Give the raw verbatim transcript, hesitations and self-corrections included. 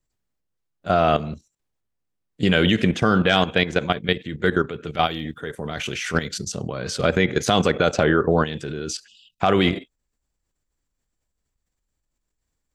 um, you know, you can turn down things that might make you bigger, but the value you create for them actually shrinks in some way. So I think it sounds like that's how you're oriented, is how do we